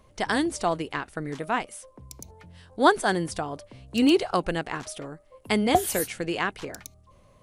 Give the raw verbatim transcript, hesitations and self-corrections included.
to uninstall the app from your device. Once uninstalled, you need to open up App Store and then search for the app here.